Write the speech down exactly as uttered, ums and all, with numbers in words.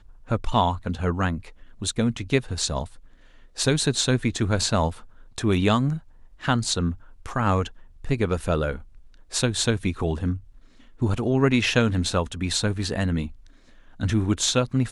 Her park and her rank was going to give herself, so said Sophie to herself, to a young, handsome, proud pig of a fellow, so Sophie called him, who had already shown himself to be Sophie's enemy, and who would certainly